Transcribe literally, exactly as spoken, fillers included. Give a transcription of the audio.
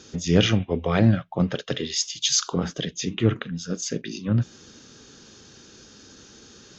поддерживаем глобальную контртеррористическую стратегию Организации Объединенных